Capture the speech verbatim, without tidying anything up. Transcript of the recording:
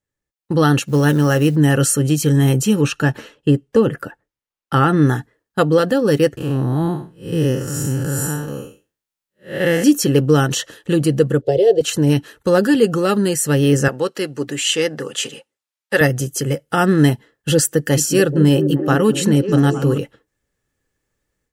Бланш была миловидная, рассудительная девушка, и только. Анна обладала редким... Родители Бланш, люди добропорядочные, полагали главной своей заботой будущее дочери. Родители Анны жестокосердные и порочные по натуре.